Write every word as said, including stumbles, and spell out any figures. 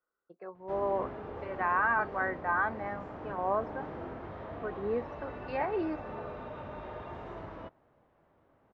Que eu vou esperar, aguardar, né, ansiosa por isso, e é isso.